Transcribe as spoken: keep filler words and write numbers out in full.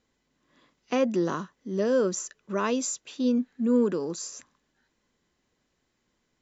Edla loves Rice Pin Noodles